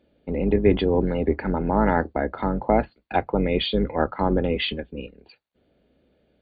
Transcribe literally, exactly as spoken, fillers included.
An individual may become a monarch by conquest, acclamation, or a combination of means.